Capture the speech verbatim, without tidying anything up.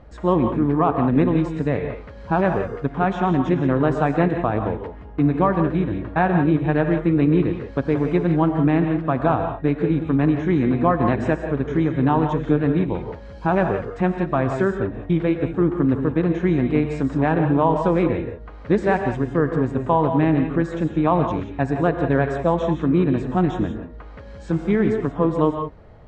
flowing through Iraq and the Middle East today. However, the Pishon and Jidlin are less identifiable. In the Garden of Eden, Adam and Eve had everything they needed, but they were given one commandment by God: they could eat from any tree in the garden except for the tree of the knowledge of good and evil. However, tempted by a serpent, Eve ate the fruit from the forbidden tree and gave some to Adam, who also ate it. This act is referred to as the fall of man in Christian theology, as it led to their expulsion from Eden as punishment. Some theories propose low